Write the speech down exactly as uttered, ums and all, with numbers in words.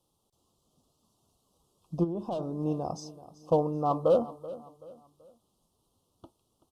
Do you have Nina's phone number?